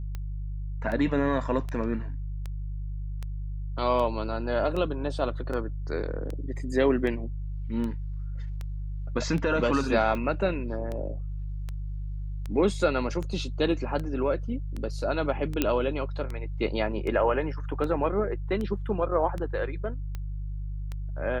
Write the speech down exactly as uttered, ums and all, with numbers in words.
تقريبا انا خلطت ما بينهم. اه، ما انا أنا اغلب الناس على فكره بت... بتتزاول بينهم. امم بس انت إيه رايك في ولاد بس رزق؟ عامه، بص انا ما شفتش التالت لحد دلوقتي، بس انا بحب الاولاني اكتر من التاني. يعني الاولاني شفته كذا مره، التاني شفته مره واحده تقريبا.